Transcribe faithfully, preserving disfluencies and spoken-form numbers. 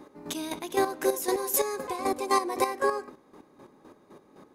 結局その全てがまた